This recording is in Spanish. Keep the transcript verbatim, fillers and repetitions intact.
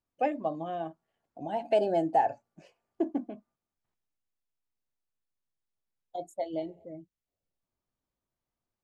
Pues vamos a, vamos a experimentar. Excelente.